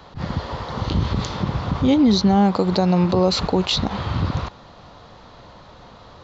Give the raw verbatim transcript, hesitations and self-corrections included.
я не знаю когда нам было скучно